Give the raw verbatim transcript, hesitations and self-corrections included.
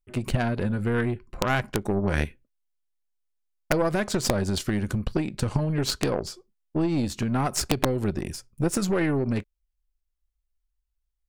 C A D in a very practical way. I will have exercises for you to complete to hone your skills. Please do not skip over these. This is where you will make